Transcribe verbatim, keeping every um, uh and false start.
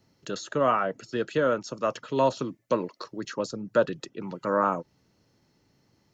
Describe the appearance of that colossal bulk which was embedded in the ground.